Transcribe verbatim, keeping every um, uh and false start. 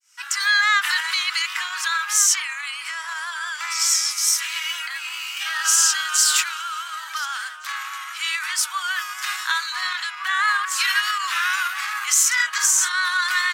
To laugh at me because I'm serious. And yes, it's true, but here is what I learned about you. You said the sun